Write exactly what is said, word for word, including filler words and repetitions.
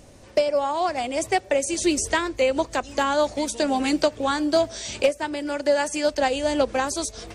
Pero ahora, en este preciso instante, hemos captado justo el momento cuando esta menor de edad ha sido traída en los brazos